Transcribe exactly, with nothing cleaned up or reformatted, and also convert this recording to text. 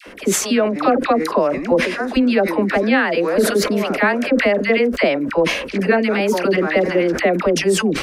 che sia un corpo a corpo, quindi accompagnare. Questo significa anche perdere il tempo. Il grande maestro del perdere il tempo è Gesù,